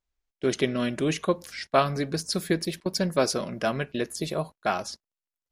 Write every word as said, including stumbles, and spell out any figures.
Durch den neuen Durchkopf sparen Sie bis zu vierzig Prozent Wasser und damit letztlich auch Gas.